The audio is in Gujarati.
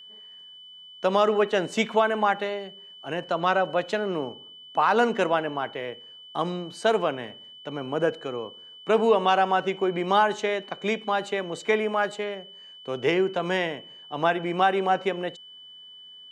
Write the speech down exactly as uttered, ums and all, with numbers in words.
તમારું વચન શીખવાને માટે અને તમારા વચનનું પાલન કરવાને માટે અમ સર્વને તમે મદદ કરો. પ્રભુ, અમારામાંથી કોઈ બીમાર છે, તકલીફમાં છે, મુશ્કેલીમાં છે, તો દેવ તમે અમારી બીમારીમાંથી અમને